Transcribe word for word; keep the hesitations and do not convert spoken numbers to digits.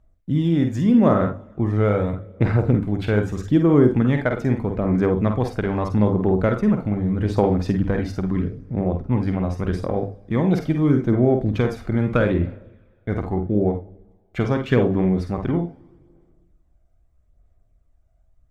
И Дима уже, получается, скидывает мне картинку, там, где вот на постере у нас много было картинок, мы нарисованы, все гитаристы были, вот, ну, Дима нас нарисовал. И он мне скидывает его, получается, в комментарии. Я такой, о, что за чел, думаю, смотрю.